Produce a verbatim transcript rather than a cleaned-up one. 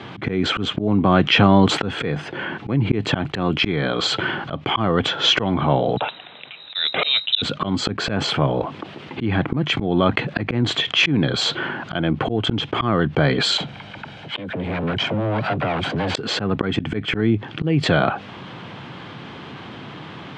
case was worn by Charles the Fifth when he attacked Algiers, a pirate stronghold. Was unsuccessful. He had much more luck against Tunis, an important pirate base. You can hear much more about this celebrated victory later.